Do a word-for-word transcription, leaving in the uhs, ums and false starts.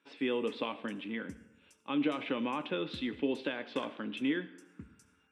field of software engineering. I'm Joshua Matos, your full stack software engineer.